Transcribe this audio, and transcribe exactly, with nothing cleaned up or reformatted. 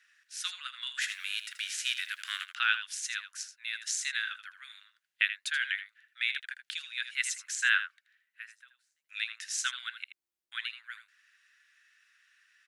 Sola motioned me to be seated upon a pile of silks near the center of the room, and turning, made a peculiar hissing sound, as though signaling to someone in the adjoining room.